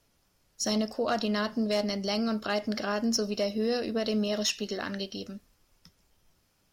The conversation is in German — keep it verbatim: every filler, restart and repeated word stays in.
Seine Koordinaten werden in Längen- und Breitengraden sowie der Höhe über dem Meeresspiegel angegeben.